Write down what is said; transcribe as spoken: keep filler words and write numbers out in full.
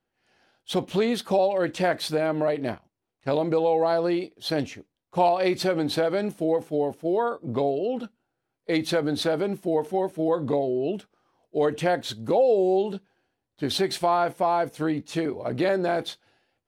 So please call or text them right now. Tell them Bill O'Reilly sent you. Call eight seven seven, four four four, GOLD, eight seven seven, four four four, GOLD, or text GOLD to six five five three two. Again, that's